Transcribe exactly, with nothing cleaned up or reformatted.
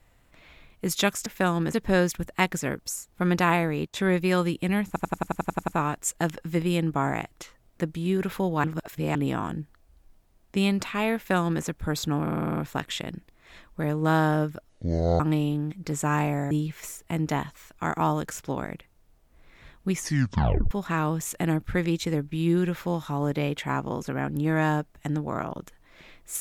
is juxtafilm is opposed with excerpts from a diary to reveal the inner th- th- th- thoughts of Vivian Barrett, the beautiful wife of Leon. The entire film is a personal reflection, where love, longing, desire, beliefs, and death are all explored. We see the beautiful house and are privy to their beautiful holiday travels around Europe and the world,